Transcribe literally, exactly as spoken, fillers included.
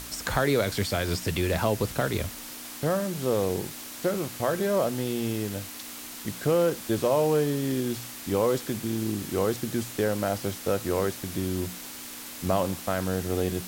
cardio exercises to do to help with cardio. In terms of, in terms of cardio, I mean, you could, there's always, you always could do, you always could do Stairmaster stuff. You always could do mountain climbers related